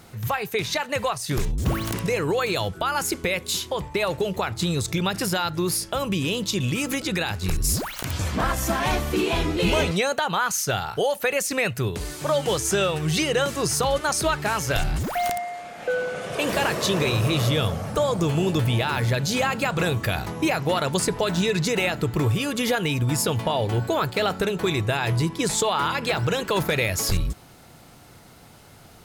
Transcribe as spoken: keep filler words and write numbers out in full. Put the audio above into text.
Vai fechar negócio? The Royal Palace Pet, hotel com quartinhos climatizados, ambiente livre de grades. Massa F M. Manhã da Massa. Oferecimento. Promoção Girando o Sol na sua casa. Em Caratinga e região, todo mundo viaja de Águia Branca. E agora você pode ir direto para o Rio de Janeiro e São Paulo com aquela tranquilidade que só a Águia Branca oferece.